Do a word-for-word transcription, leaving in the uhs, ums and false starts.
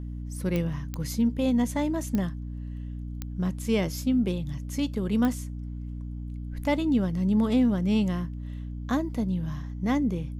それはご心配なさいますな。松やしんべヱがついております。二人には何も縁はねえが、あんたにはなんで